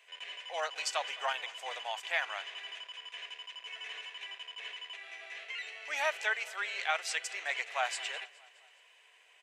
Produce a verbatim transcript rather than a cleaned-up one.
Or at least I'll be grinding for them off camera. We have thirty-three out of sixty Mega Class chip.